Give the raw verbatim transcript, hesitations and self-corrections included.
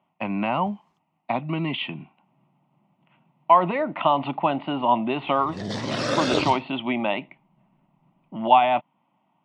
And now, admonition. Are there consequences on this earth for the choices we make? Why